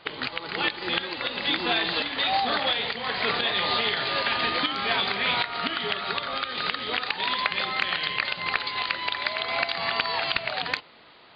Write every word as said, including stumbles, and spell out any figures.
Lexi Lindsay says she makes her way towards the finish here at the two thousand eight New York Roadrunners New York Mini Campaign.